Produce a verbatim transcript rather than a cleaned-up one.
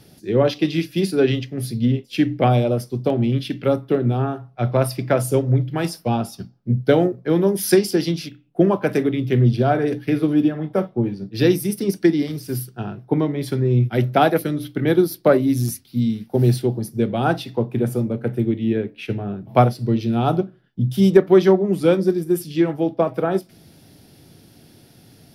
Eu acho que é difícil da gente conseguir tipar elas totalmente para tornar a classificação muito mais fácil. Então, eu não sei se a gente, com uma categoria intermediária, resolveria muita coisa. Já existem experiências, ah, como eu mencionei, a Itália foi um dos primeiros países que começou com esse debate, com a criação da categoria que chama parasubordinado, e que depois de alguns anos eles decidiram voltar atrás